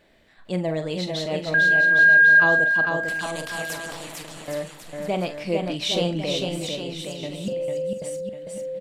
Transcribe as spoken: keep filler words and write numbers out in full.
in the relationship, how the couple communicates with each other, then it could be shame-based.